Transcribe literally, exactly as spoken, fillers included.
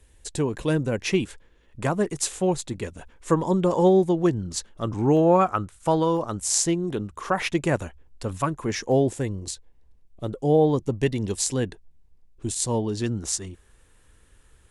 to acclaim their chief, gather its force together from under all the winds, and roar and follow and sing and crash together to vanquish all things, and all at the bidding of Slid, whose soul is in the sea.